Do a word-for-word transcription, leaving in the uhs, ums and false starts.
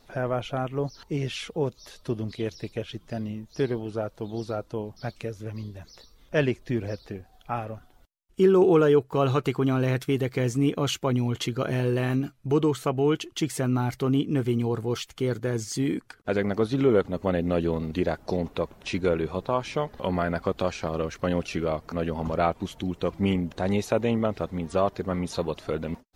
felvásárló, és ott tudunk értékesíteni törőbúzától, búzától megkezdve mindent. Elég tűrhető áron. Illóolajokkal hatékonyan lehet védekezni a spanyol csiga ellen. Bodó Szabolcs csíkszentmártoni növényorvost kérdezzük. Ezeknek az illóolajoknak van egy nagyon direkt kontakt csigaölő hatása, amelynek hatására a spanyol csigák nagyon hamar elpusztultak, mind tenyészedényben, tehát mind zárt térben, mind szabadföldön.